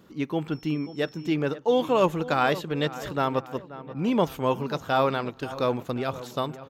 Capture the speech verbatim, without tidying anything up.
Je, komt een team, je hebt een team met een ongelofelijke highs. Ze hebben net iets gedaan wat, wat niemand voor mogelijk had gehouden. Namelijk terugkomen van die achterstand.